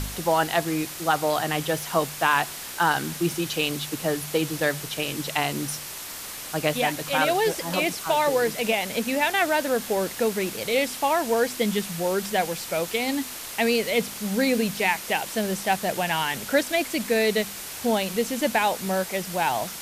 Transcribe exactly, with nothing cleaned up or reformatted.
people on every level. And I just hope that um, we see change because they deserve the change. And like I said, yeah, the crowd, and it was, it's far worse. Again, if you have not read the report, go read it. It is far worse than just words that were spoken. I mean, it's really jacked up, some of the stuff that went on. Chris makes a good point. This is about Merc as well.